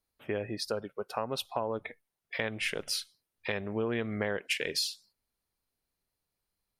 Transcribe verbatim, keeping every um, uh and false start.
He studied with Thomas Pollock Anschutz and William Merritt Chase.